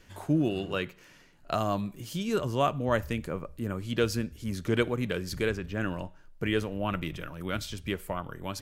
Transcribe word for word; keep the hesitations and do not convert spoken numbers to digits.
cool. Like, um, he is a lot more, I think, of, you know, he doesn't, he's good at what he does. He's good as a general, but he doesn't want to be a general. He wants to just be a farmer. He wants